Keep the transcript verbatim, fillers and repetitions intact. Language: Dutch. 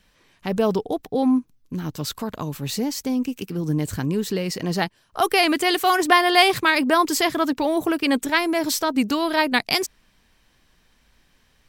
Hij belde op om, nou het was kwart over zes denk ik. Ik wilde net gaan nieuws lezen en hij zei, oké, okay, mijn telefoon is bijna leeg, maar ik bel om te zeggen dat ik per ongeluk in een trein ben gestapt die doorrijdt naar Enschede.